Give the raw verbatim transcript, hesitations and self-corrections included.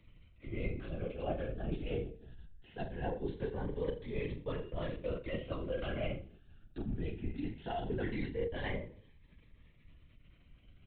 एक झालं नाहीये. सगळ्या पुस्तकांवर थेट पन्नास टक्के सवलत आहे. तुम्ही किती चांगलं डील देताय.